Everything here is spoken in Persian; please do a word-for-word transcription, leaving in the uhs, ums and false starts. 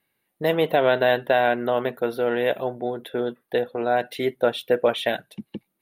نمی‌توانند در نامگذاری اوبونتو دخالتی داشته باشند